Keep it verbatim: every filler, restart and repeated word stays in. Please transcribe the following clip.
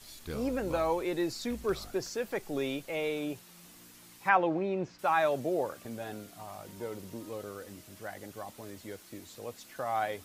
Still even though it is super specifically a Halloween-style board. And then uh, go to the bootloader and you can drag and drop one of these U F twos. So let's try